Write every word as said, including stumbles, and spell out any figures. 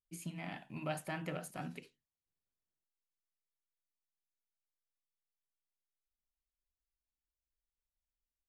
Piscina, bastante, bastante.